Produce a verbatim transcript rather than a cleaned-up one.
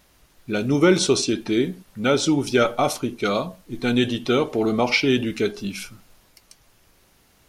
La nouvelle société, Nasovia Africa, est un éditeur pour le marché éducatif.